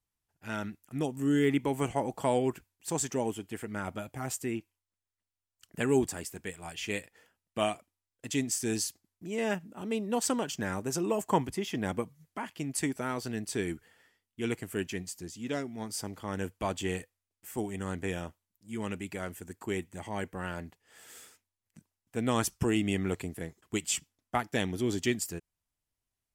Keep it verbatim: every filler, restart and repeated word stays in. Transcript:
Um, I'm not really bothered hot or cold. Sausage rolls are a different matter, but a pasty, they all taste a bit like shit. But a Ginsters, yeah, I mean, not so much now. There's a lot of competition now, but back in two thousand two, you're looking for a Ginsters. You don't want some kind of budget forty-nine beer. You want to be going for the quid, the high brand, the nice premium looking thing, which back then was always a Ginster.